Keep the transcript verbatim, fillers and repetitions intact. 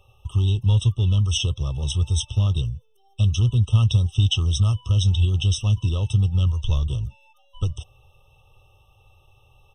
Create multiple membership levels with this plugin. And dripping content feature is not present here, just like the Ultimate Member plugin. But